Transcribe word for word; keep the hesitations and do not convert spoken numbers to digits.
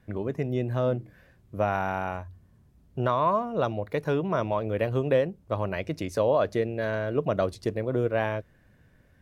gũi với thiên nhiên hơn. Và nó là một cái thứ mà mọi người đang hướng đến. Và hồi nãy cái chỉ số ở trên uh, lúc mà đầu chương trình em có đưa ra